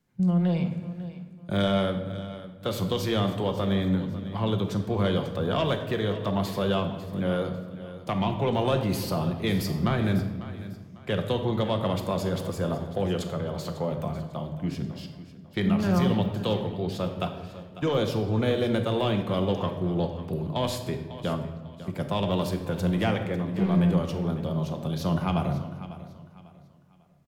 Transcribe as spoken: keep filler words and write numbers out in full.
No niin. Öö, tässä on tosiaan tuota niin, hallituksen puheenjohtaja allekirjoittamassa ja öö, tämä on kuulemma lajissaan ensimmäinen. Kertoo kuinka vakavasta asiasta siellä Pohjois-Karjalassa koetaan, että on kysymys. Finnair siis ilmoitti toukokuussa, että Joensuuhun ei lennetä lainkaan lokakuun loppuun asti. Ja mikä talvella sitten sen jälkeen on tilanne Joensuun lentojen osalta, niin se on hämärän